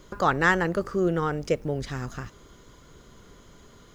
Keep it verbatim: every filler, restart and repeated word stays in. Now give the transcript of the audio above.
ก่อนหน้านั้นก็คือนอนเจ็ดโมงเช้าค่ะ